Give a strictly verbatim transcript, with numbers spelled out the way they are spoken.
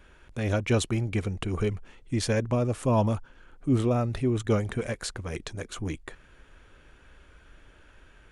They had just been given to him, he said, by the farmer whose land he was going to excavate next week.